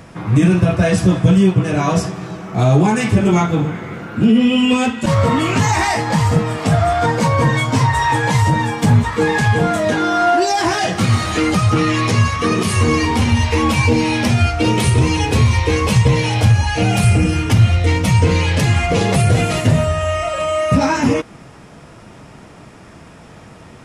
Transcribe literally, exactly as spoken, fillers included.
निरन्तरता यस्तो बलियो बनेर आओस्। उहाँ नै खेल्नु भएको